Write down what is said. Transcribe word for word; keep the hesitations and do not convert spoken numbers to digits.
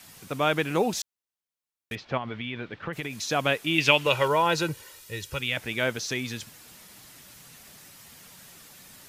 at the moment, and also this time of year that the cricketing summer is on the horizon. There's plenty happening overseas as